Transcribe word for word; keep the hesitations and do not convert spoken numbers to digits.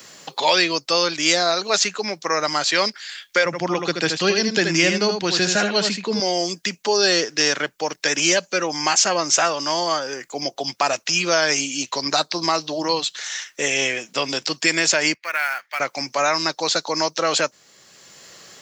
código todo el día, algo así como programación, pero, pero por, por lo que, que te estoy entendiendo, pues, pues es algo así como un tipo de, de reportería, pero más avanzado, ¿no? Eh, como comparativa y, y con datos más duros, eh, donde tú tienes ahí para, para comparar una cosa con otra, o sea,